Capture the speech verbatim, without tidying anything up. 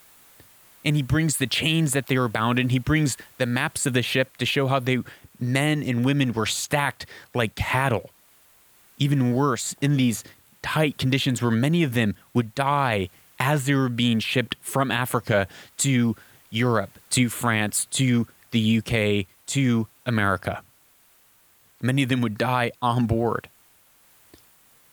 And he brings the chains that they were bound in. He brings the maps of the ship to show how they men and women were stacked like cattle. Even worse, in these tight conditions where many of them would die as they were being shipped from Africa to Europe, to France, to the U K, to America. Many of them would die on board.